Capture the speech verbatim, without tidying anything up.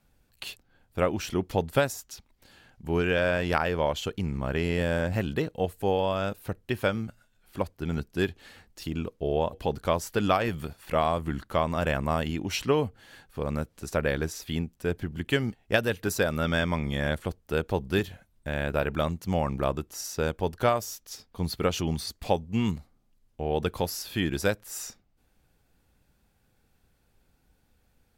fra Oslo Podfest, hvor jeg var så innmari heldig å få førtifem flotte minutter til å podcaste live fra Vulkan Arena i Oslo foran et særdeles fint publikum. Jeg delte scene med mange flotte podder, deriblant Morgenbladets podcast, Konspirasjonspodden og The Kåss Furuseths.